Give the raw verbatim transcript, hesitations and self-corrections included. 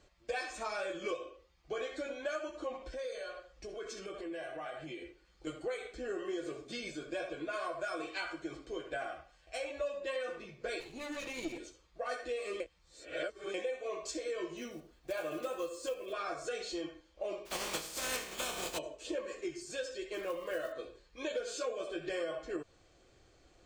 That's how it looked. But it could never compare to what you're looking at right here. The Great Pyramids of Giza that the Nile Valley Africans put down. Ain't no damn debate. Here it is, right there. And they won't tell you that another civilization on, on the same level of Kemet existed in America. Nigga, show us the damn pyramid.